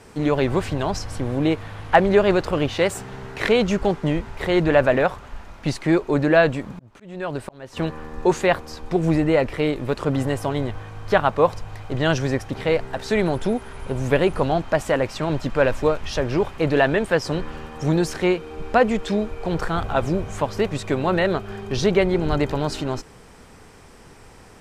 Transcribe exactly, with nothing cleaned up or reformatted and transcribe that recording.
améliorer vos finances, si vous voulez améliorer votre richesse, créer du contenu, créer de la valeur, puisque au-delà du plus d'une heure de formation offerte pour vous aider à créer votre business en ligne qui rapporte, eh bien, je vous expliquerai absolument tout et vous verrez comment passer à l'action un petit peu à la fois chaque jour. Et de la même façon, vous ne serez pas du tout contraint à vous forcer, puisque moi-même, j'ai gagné mon indépendance financière